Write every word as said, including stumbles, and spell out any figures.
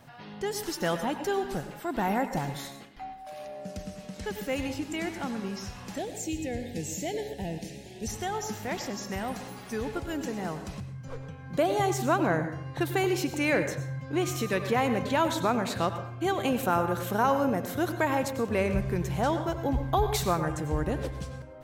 Dus bestelt hij tulpen voor bij haar thuis. Gefeliciteerd Annelies. Dat ziet er gezellig uit. Bestel ze vers en snel. tulpen punt n l. Ben jij zwanger? Gefeliciteerd! Wist je dat jij met jouw zwangerschap heel eenvoudig vrouwen met vruchtbaarheidsproblemen kunt helpen om ook zwanger te worden?